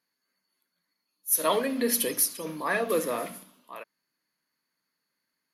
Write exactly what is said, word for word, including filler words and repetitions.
Surrounding districts from Maya Bazar are